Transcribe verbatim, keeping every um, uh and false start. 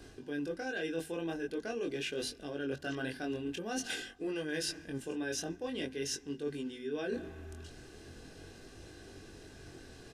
que pueden tocar. Hay dos formas de tocarlo, que ellos ahora lo están manejando mucho más. Uno es en forma de zampoña, que es un toque individual.